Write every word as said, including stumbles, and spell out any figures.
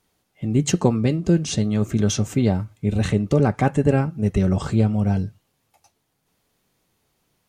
En dicho convento enseñó filosofía y regentó la cátedra de teología moral.